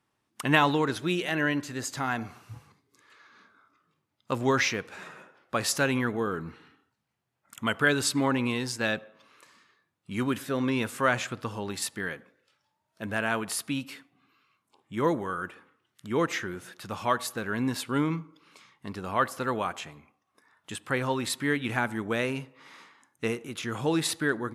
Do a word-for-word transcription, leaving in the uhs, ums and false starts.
And now, Lord, as we enter into this time of worship by studying your word, my prayer this morning is that you would fill me afresh with the Holy Spirit, and that I would speak your word, your truth, to the hearts that are in this room and to the hearts that are watching. Just pray, Holy Spirit, you'd have your way, that it's your Holy Spirit working